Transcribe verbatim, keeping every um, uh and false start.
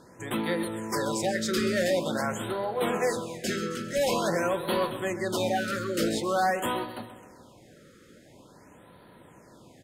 There's actually heaven, I sure would hate to go to hell for thinking that I was right.